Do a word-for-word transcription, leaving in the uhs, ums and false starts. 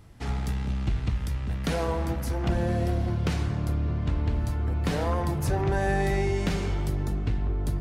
Come to me, come to me.